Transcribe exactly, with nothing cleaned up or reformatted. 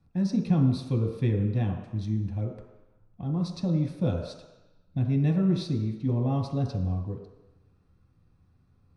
"As he comes full of fear and doubt," resumed Hope, "I must tell you first that he never received your last letter, Margaret."